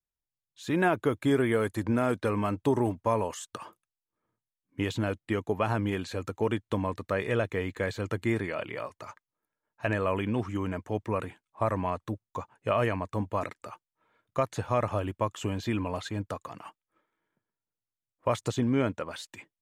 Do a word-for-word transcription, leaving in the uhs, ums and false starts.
Sinäkö kirjoitit näytelmän Turun palosta? Mies näytti joko vähämieliseltä kodittomalta tai eläkeikäiseltä kirjailijalta. Hänellä oli nuhjuinen poplari, harmaa tukka ja ajamaton parta. Katse harhaili paksujen silmälasien takana. Vastasin myöntävästi.